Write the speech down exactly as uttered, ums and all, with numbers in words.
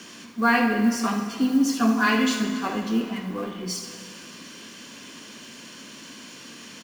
Wagons on themes from Irish mythology and world history.